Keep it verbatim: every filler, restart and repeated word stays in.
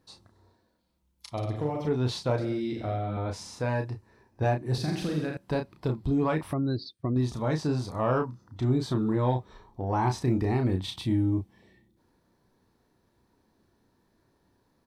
Uh, the co-author of this study uh, said that essentially that, that the blue light from this from these devices are doing some real lasting damage to